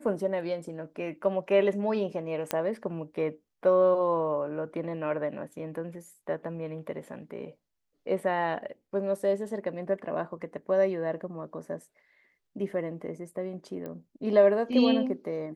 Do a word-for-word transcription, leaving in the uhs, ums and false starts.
funcione bien, sino que como que él es muy ingeniero, ¿sabes? Como que todo lo tiene en orden o así. Entonces está también interesante esa, pues no sé, ese acercamiento al trabajo que te puede ayudar como a cosas diferentes. Está bien chido. Y la verdad, qué bueno que Sí, te,